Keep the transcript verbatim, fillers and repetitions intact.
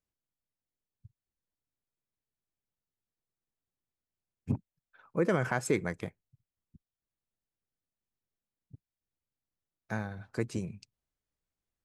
โอ้ยแต่มันคลาสสิกนะแกอ่าก็จริง